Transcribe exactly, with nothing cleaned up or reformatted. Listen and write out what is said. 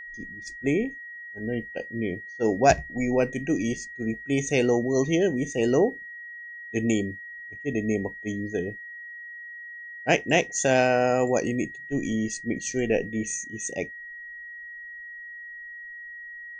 click display, and then type name. So what we want to do is to replace hello world here with hello the name. Okay, the name of the user. Right, next uh what you need to do is make sure that this is act